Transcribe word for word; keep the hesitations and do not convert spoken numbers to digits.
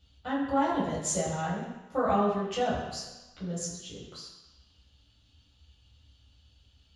"I'm glad of it," said I, "for all your jokes," to Missus Jukes.